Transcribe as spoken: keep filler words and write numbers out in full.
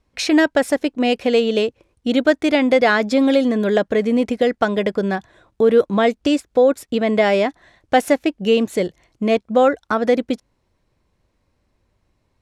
ദക്ഷിണ പസഫിക് മേഖലയിലെ ഇരുപത്തിരണ്ട് രാജ്യങ്ങളിൽ നിന്നുള്ള പ്രതിനിധികൾ പങ്കെടുക്കുന്ന ഒരു മൾട്ടി സ്പോർട്സ് ഇവന്റായ പസഫിക് ഗെയിംസിൽ നെറ്റ്ബോൾ അവതരിപ്പി